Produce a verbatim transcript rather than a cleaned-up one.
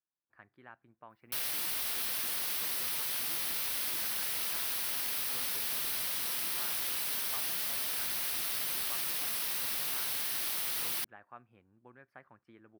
ขันกีฬาปิงปองชนิดสี่เป็นกิจกรรมเป็นเกมของที่ยี่สิบปีหลังการแข่งขันโดยเฉพาะความตั้งใจในการแข่งขันคือความรู้จักคุณภาพโดยอีกหลายความเห็นบนเว็บไซต์ของจีนระบุ